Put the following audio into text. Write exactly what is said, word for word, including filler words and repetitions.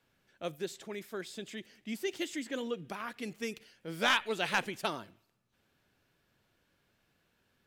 of this twenty-first century, do you think history is going to look back and think that was a happy time?